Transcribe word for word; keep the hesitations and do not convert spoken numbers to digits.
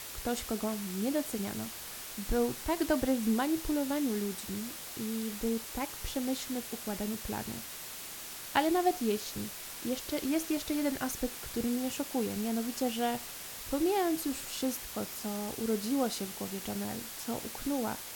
ktoś, kogo nie doceniano. Był tak dobry w manipulowaniu ludźmi i był tak przemyślny w układaniu planu. Ale nawet jeśli, jeszcze, jest jeszcze jeden aspekt, który mnie szokuje, mianowicie, że pomijając już wszystko, co urodziło się w głowie Janelle, co uknęła,